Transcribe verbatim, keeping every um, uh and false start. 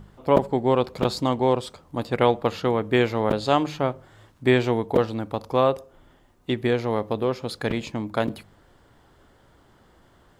Отправку город Красногорск. Материал пошива бежевая замша, бежевый кожаный подклад и бежевая подошва с коричневым кантиком.